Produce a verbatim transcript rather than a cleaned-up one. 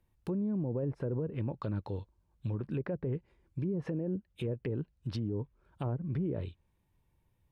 ᱯᱩᱱᱭᱟ ᱢᱳᱵᱟᱭᱤᱞ ᱥᱟᱨᱵᱷᱟᱨ ᱮᱢᱚᱜ ᱠᱟᱱᱟ ᱠᱚ, ᱢᱩᱲᱩᱫ ᱞᱮᱠᱟᱛᱮ B S N L, Airtel, Jio ᱟᱨ ᱵᱷᱤ ᱟᱭ᱾